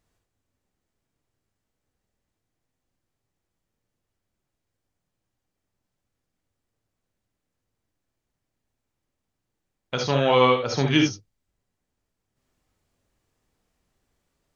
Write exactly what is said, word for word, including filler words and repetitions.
Elles sont, euh, elles sont grises.